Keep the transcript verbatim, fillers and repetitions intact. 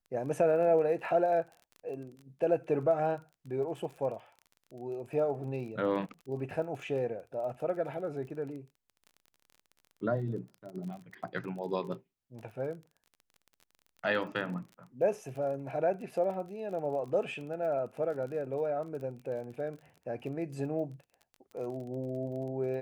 يعني مثلا انا لو لقيت حلقة التلات ارباعها بيرقصوا في فرح وفيها اغنية اه. وبيتخانقوا في شارع، طب اتفرج على حلقة زي كده ليه؟ قليل فعلا، عندك حق في الموضوع ده. انت فاهم؟ ايوه فاهمك فاهم. بس فالحلقات دي بصراحة دي انا ما بقدرش ان انا اتفرج عليها، اللي هو يا عم ده انت يعني فاهم، يعني كمية ذنوب و...